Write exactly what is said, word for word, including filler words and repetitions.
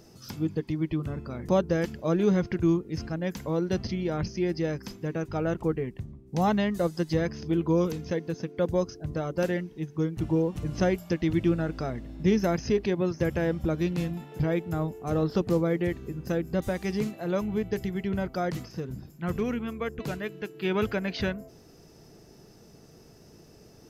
with the T V tuner card. For that, all you have to do is connect all the three R C A jacks that are color coded. One end of the jacks will go inside the set-top box and the other end is going to go inside the T V tuner card. These R C A cables that I am plugging in right now are also provided inside the packaging along with the T V tuner card itself. Now do remember to connect the cable connection